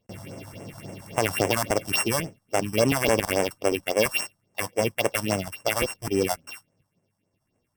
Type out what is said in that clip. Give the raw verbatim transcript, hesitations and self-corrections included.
A la segona partició, l'emblema de l'ordre dels predicadors, al qual pertanyen els pares oriolans.